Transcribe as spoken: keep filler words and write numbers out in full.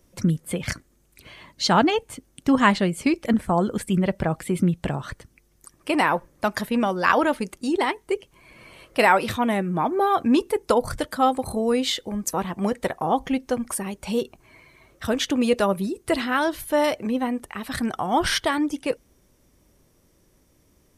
mit sich. Jeanette, du hast uns heute einen Fall aus deiner Praxis mitgebracht. Genau. Danke vielmals, Laura, für die Einleitung. Genau, ich hatte eine Mama mit der Tochter, die gekommen ist. Und zwar hat die Mutter angerufen und gesagt, hey, könntest du mir da weiterhelfen? Wir wollen einfach einen anständigen